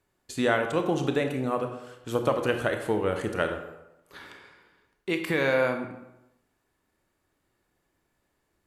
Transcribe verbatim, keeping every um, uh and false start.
De jaren toen ook onze bedenkingen hadden. Dus wat dat betreft ga ik voor uh, Geertruida. Ik, uh,